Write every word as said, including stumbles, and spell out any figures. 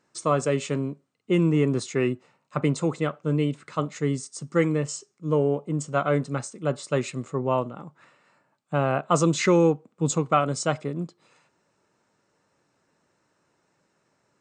Industrialization in the industry have been talking up the need for countries to bring this law into their own domestic legislation for a while now. Uh, as I'm sure we'll talk about in a second,